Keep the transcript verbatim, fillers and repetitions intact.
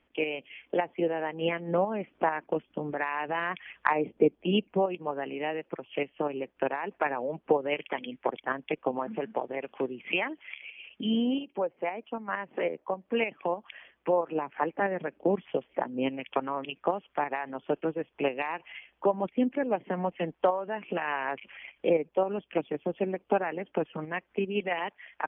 que la ciudadanía no está acostumbrada a este tipo y modalidad de proceso electoral para un poder tan importante como es el Poder Judicial, y pues se ha hecho más eh, complejo por la falta de recursos también económicos para nosotros desplegar, como siempre lo hacemos en todas las eh, todos los procesos electorales, pues una actividad a